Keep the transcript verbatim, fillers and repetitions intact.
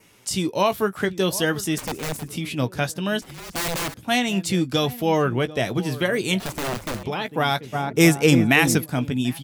to offer crypto services to institutional customers, and they're planning to go forward with that, which is very interesting. BlackRock is a massive company. If